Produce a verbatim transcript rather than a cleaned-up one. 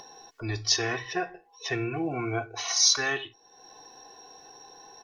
Nettat tennum tsell.